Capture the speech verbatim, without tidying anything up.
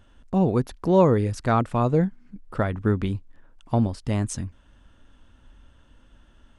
"Oh, it's glorious, godfather," cried Ruby, almost dancing.